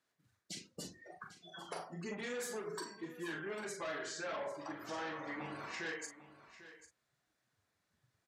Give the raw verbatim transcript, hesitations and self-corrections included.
You can do this with, if you're doing this by yourself, you can find unique tricks.